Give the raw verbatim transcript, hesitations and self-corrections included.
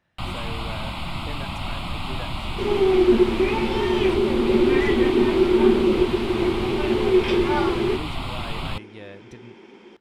So uh, in that time I did actually... The reason why I uh, didn't